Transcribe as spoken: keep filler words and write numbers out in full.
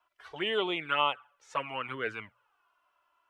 clearly not someone who has im-